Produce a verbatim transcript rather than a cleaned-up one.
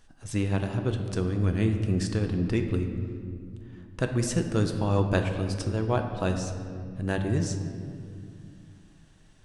as he had a habit of doing when anything stirred him deeply, that we set those vile bachelors to their right place, and that is